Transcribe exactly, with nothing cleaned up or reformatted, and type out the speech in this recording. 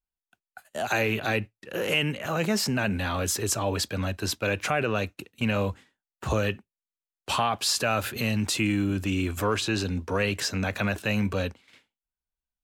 I, I, and I guess not now, it's, it's always been like this, but I try to like, you know, put pop stuff into the verses and breaks and that kind of thing. But